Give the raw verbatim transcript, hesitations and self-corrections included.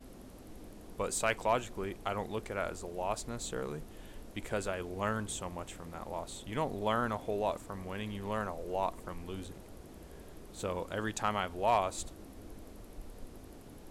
But psychologically, I don't look at it as a loss necessarily, because I learned so much from that loss. You don't learn a whole lot from winning, you learn a lot from losing. So every time I've lost,